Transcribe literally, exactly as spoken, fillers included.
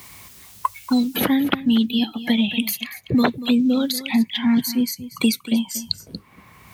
Homefront Media operates both billboards and transit displays.